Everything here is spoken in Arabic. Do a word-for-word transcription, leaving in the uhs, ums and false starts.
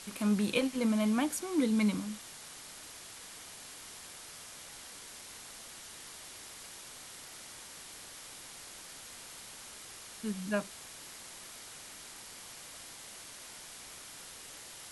كان بيقل من الماكسيموم للمينيموم. بالظبط.